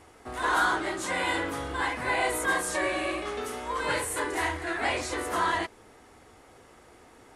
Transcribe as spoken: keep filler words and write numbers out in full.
Come and trim my Christmas tree with some decorations.